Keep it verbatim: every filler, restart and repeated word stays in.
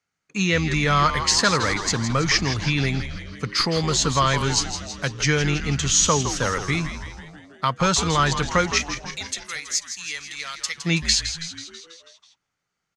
E M D R accelerates emotional healing for trauma survivors, a journey into soul therapy. Our personalized approach integrates E M D R techniques